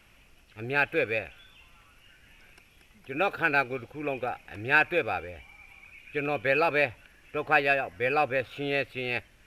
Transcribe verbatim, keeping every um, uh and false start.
အများတွေ့ပဲကျွန်တော်ခန္ဓာကိုယ်တစ်ခုလုံးကအများတွေ့ပါပဲကျွန်တော်ဘယ်လောက်ပဲဒုက္ခရောက်ရောက်ဘယ်လောက်ပဲဆင်းရဲဆင်းရဲ